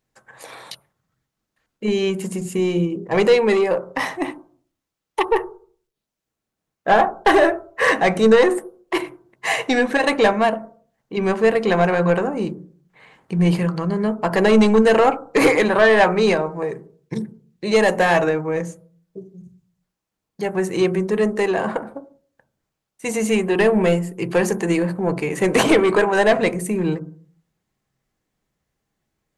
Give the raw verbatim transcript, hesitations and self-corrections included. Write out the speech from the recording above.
Sí, sí, sí, sí. A mí también me dio. ¿Ah? Aquí no es. Y me fui a reclamar. Y me fui a reclamar, me acuerdo. Y, y me dijeron, no, no, no, acá no hay ningún error. El error era mío, pues. Y ya era tarde, pues. Ya, pues, y en pintura en tela. Sí, sí, sí, duré un mes. Y por eso te digo, es como que sentí que mi cuerpo no era flexible.